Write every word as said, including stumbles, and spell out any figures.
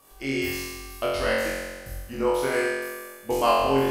is attractive. You know what I'm saying? But my point is